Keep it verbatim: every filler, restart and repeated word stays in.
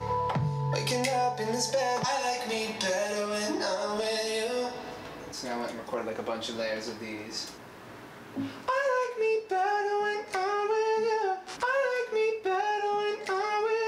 Waking up in this bed, I like me better when I'm with you. So now I went and recorded like a bunch of layers of these. I like me better when I'm with you. I like me better when I'm with you.